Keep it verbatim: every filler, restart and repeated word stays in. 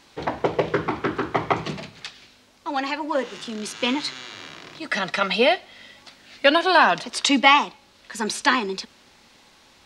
I want to have a word with you, Miss Bennett. You can't come here. You're not allowed. It's too bad, because I'm staying until...